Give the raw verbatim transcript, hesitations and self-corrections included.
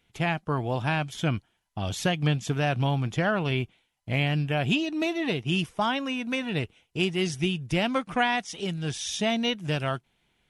Tapper will have some uh, segments of that momentarily, and uh, he admitted it. He finally admitted it. It is the Democrats in the Senate that are